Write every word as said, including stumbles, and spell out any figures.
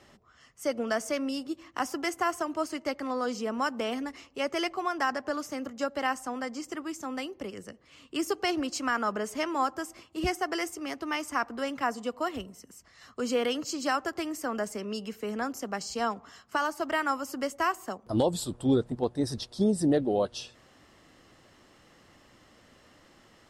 Segundo a CEMIG, a subestação possui tecnologia moderna e é telecomandada pelo centro de operação da distribuição da empresa. Isso permite manobras remotas e restabelecimento mais rápido em caso de ocorrências. O gerente de alta tensão da CEMIG, Fernando Sebastião, fala sobre a nova subestação. A nova estrutura tem potência de quinze megawatts.